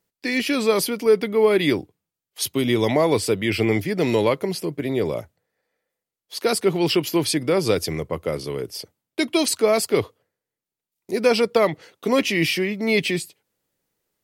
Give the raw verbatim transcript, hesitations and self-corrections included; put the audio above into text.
Ты еще засветло это говорил!» Вспылила Мала с обиженным видом, но лакомство приняла. В сказках волшебство всегда затемно показывается. «Ты кто в сказках? И даже там к ночи еще и нечисть!»